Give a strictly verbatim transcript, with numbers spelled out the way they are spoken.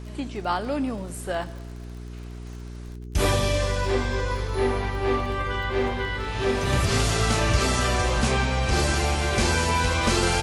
T G Vallo News.